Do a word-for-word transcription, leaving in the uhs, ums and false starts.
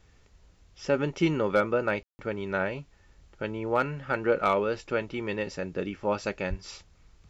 seventeen November nineteen twenty-nine, twenty-one hundred hours, twenty minutes and thirty-four Seconds.